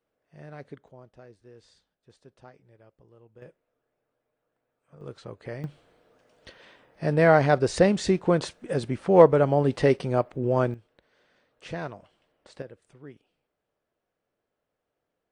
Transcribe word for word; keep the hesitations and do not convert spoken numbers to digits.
And I could quantize this just to tighten it up a little bit. It looks okay. And there I have the same sequence as before, but I'm only taking up one channel instead of three.